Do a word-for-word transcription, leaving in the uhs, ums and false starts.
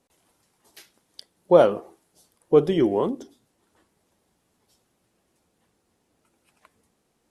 Well, what do you want?